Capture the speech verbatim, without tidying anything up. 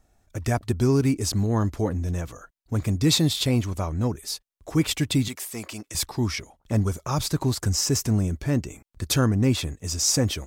Adaptability is more important than ever. When conditions change without notice, quick strategic thinking is crucial. And with obstacles consistently impending, determination is essential